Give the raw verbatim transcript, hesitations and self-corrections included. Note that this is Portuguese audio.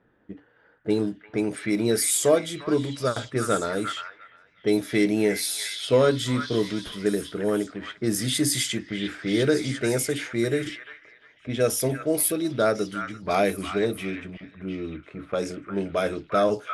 Tem tem feirinhas só de produtos artesanais, tem feirinhas só de produtos eletrônicos. Existe esses tipos de feira e tem essas feiras que já são consolidadas do de bairros, né, de de do que faz num bairro tal.